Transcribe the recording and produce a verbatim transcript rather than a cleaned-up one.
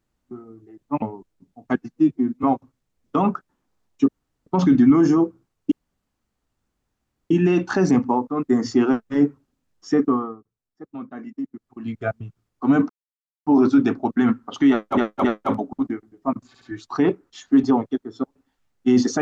que les gens ont pratiqué que non. Donc, je pense que de nos jours, il est très important d'insérer cette, euh, cette mentalité de polygamie, quand même pour résoudre des problèmes, parce qu'il y, y, y a beaucoup de, de femmes frustrées, je peux dire en quelque sorte, et c'est ça